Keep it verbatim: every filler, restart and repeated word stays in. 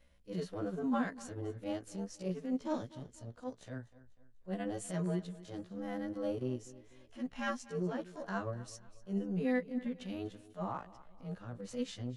It is one of the marks of an advancing state of intelligence and culture, when an assemblage of gentlemen and ladies can pass delightful hours in the mere interchange of thought and conversation,